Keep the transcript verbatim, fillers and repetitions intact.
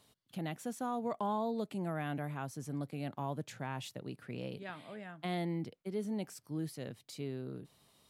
connects us all. We're all looking around our houses and looking at all the trash that we create. Yeah. Oh, yeah. And it isn't exclusive to